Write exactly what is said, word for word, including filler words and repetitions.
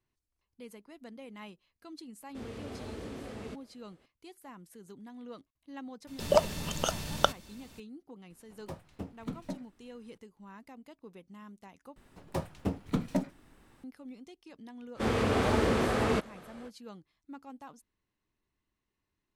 Để giải quyết vấn đề này, công trình xanh với tiêu chí thân thiện với môi trường, tiết giảm sử dụng năng lượng là một trong những giải pháp phát thải khí nhà kính của ngành xây dựng, đóng góp cho mục tiêu hiện thực hóa cam kết của Việt Nam tại cốp. Không những tiết kiệm năng lượng thải ra môi trường mà còn tạo